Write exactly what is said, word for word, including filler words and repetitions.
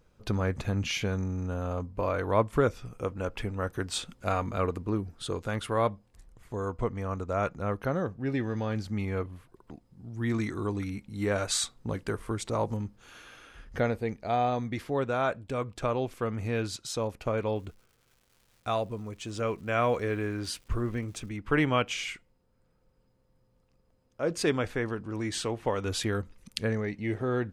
to my attention uh, by Rob Frith of Neptune Records, um, out of the blue. So thanks, Rob, for putting me onto that. Now, it kind of really reminds me of really early Yes, like their first album kind of thing. Um, before that, Doug Tuttle from his self-titled album, which is out now. It is proving to be pretty much, I'd say, my favorite release so far this year. Anyway, you heard